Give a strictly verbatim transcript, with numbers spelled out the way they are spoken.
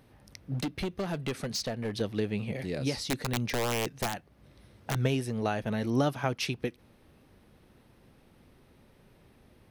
the people have different standards of living here. Yes. Yes, you can enjoy that amazing life, and I love how cheap it